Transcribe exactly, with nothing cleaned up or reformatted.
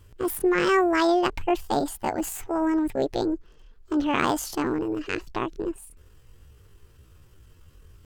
A smile lighted up her face that was swollen with weeping, and her eyes shone in the half-darkness.